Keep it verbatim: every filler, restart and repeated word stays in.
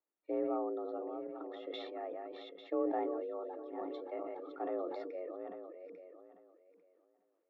平和を望み握手し合い、兄弟のような気持ちで別れを告げる。